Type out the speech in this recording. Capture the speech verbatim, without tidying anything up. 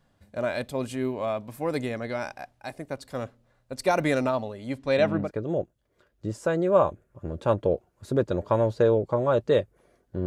And I, I told you uh, before the game, I go, I, I think that's kind of, that's got to be an anomaly. You've played everybody. けども、実際にはあのちゃんと全ての可能性を考えて、うん、